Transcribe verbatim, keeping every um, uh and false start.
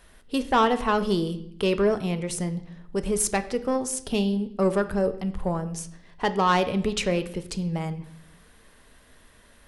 He thought of how he, Gabriel Anderson, with his spectacles, cane, overcoat, and poems, had lied and betrayed fifteen men.